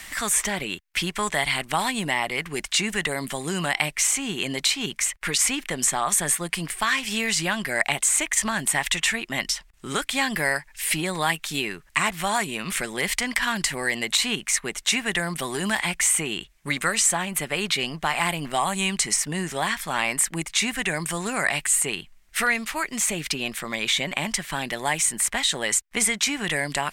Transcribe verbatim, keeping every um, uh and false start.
Study, people that had volume added with Juvederm Voluma X C in the cheeks perceived themselves as looking five years younger at six months after treatment. Look younger, feel like you. Add volume for lift and contour in the cheeks with Juvederm Voluma X C. Reverse signs of aging by adding volume to smooth laugh lines with Juvederm Volure X C. For important safety information and to find a licensed specialist, visit Juvederm dot